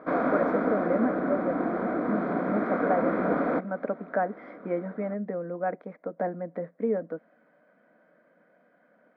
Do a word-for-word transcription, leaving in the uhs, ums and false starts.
por ese problema y porque no hay mucha playa, es un clima tropical y ellos vienen de un lugar que es totalmente frío, entonces